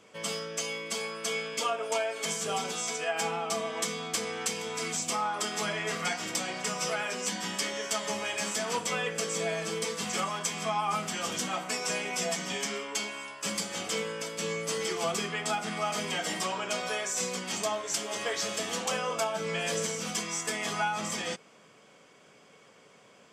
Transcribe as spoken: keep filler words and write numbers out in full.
But when the sun's down, you smile and wave, acting like your friends. Take a couple minutes and we'll play pretend. Don't too far, girl, there's nothing they can do. You are living, laughing, loving every moment of this. As long as you are patient, then you will not miss. Stay loud, stay